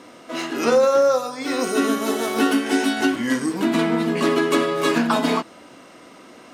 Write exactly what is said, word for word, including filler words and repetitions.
love you.